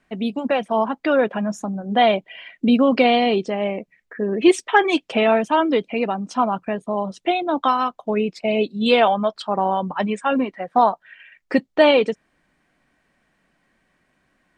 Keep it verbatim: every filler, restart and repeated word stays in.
미국에서 학교를 다녔었는데, 미국에 이제 그 히스파닉 계열 사람들이 되게 많잖아. 그래서 스페인어가 거의 제이의 언어처럼 많이 사용이 돼서, 그때 이제